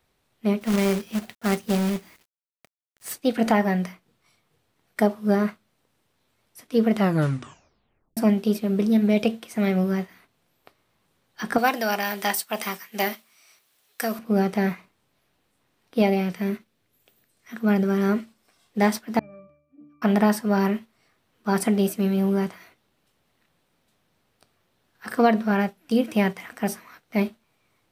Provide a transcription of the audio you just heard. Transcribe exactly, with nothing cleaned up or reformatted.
Net में एक बात यह है, सती प्रथा का अंत कब हुआ? सती प्रथा का अंत उनतीस में विलियम बेंटिक के समय में हुआ था। अकबर द्वारा दास प्रथा का अंत कब हुआ था, किया गया था? अकबर द्वारा दास प्रथा पंद्रह सौ बारह बासठ ईस्वी में हुआ था। अकबर द्वारा तीर्थ यात्रा का समाप्त